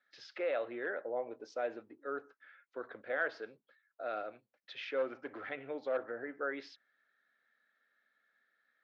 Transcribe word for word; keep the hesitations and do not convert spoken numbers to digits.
to scale here, along with the size of the Earth for comparison, um, to show that the granules are very, very